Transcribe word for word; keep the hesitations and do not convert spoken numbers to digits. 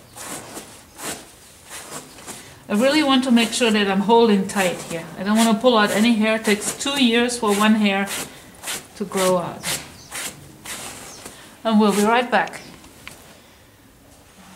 I really want to make sure that I'm holding tight here. I don't want to pull out any hair. It takes two years for one hair to grow out. And we'll be right back.